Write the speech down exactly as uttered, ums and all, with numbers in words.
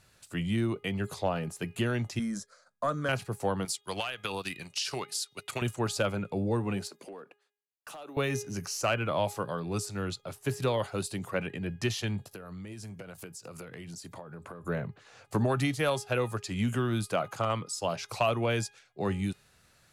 for you and your clients that guarantees unmatched performance, reliability, and choice with twenty-four seven award-winning support. Cloudways is excited to offer our listeners a fifty dollars hosting credit in addition to their amazing benefits of their agency partner program. For more details, head over to ugurus.com slash cloudways or use